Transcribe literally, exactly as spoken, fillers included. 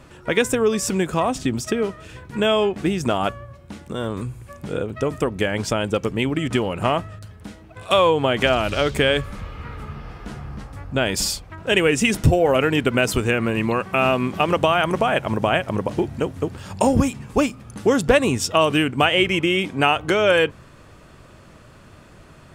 I guess they released some new costumes, too. No, he's not. Um, uh, don't throw gang signs up at me. What are you doing, huh? Oh my god, okay. Nice. Anyways, he's poor. I don't need to mess with him anymore. Um, I'm gonna buy, I'm gonna buy it. I'm gonna buy it. I'm gonna buy- oh, nope, nope. Oh, wait, wait! Where's Benny's? Oh, dude, my A D D, not good.